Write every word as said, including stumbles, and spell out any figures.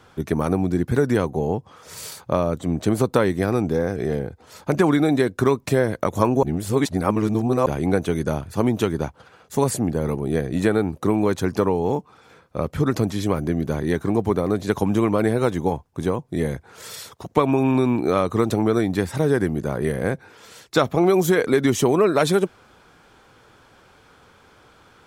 이렇게 많은 분들이 패러디하고 아, 좀 재밌었다 얘기하는데 예. 한때 우리는 이제 그렇게 광고 서기진 아무래도 너무나 인간적이다, 서민적이다 속았습니다, 여러분. 예, 이제는 그런 거에 절대로 아, 표를 던지시면 안 됩니다. 예, 그런 것보다는 진짜 검증을 많이 해가지고 그죠? 예, 국밥 먹는 아, 그런 장면은 이제 사라져야 됩니다. 예, 자, 박명수의 라디오 쇼 오늘 날씨가 좀